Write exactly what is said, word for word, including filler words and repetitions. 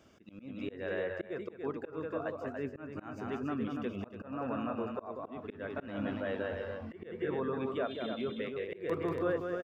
में दिया जा रहा है। ठीक है, तो कोड का दोस्तों अच्छे से देखना, ध्यान से देखना, मिस्टेक मत करना, वरना दोस्तों आपको फ्री डाटा नहीं मिल पाएगा। ठीक है, फिर बोलोगे कि आपकी वीडियो फेक है। ठीक है दोस्तों